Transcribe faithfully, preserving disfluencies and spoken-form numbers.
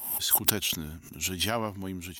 skuteczny, że działa w moim życiu.